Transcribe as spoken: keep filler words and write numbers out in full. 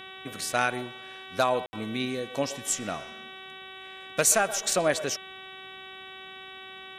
aniversário da autonomia constitucional. Passados que são estas